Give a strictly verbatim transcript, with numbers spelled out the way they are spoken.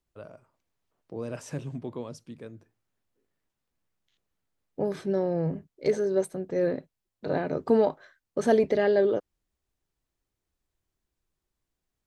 para poder hacerlo un poco más picante. Uf, no, eso es bastante raro. Como, o sea, literal,